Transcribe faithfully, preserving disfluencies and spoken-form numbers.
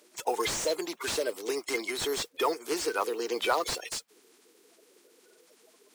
Over seventy percent of LinkedIn users don't visit other leading job sites.